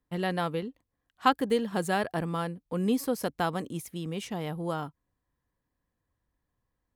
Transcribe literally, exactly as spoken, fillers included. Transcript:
پہلا ناول حق دل ہزار ارمان انیس سو ستاون عیسوی میں شائع ہوا ۔